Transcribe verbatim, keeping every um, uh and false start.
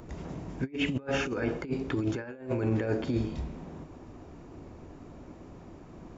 Which bus should I take to Jalan Mendaki?